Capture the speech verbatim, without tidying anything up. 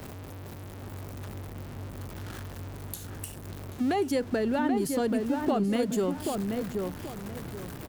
méje pẹ̀lú àmì ìsọdipúpọ̀ mẹ́jọ.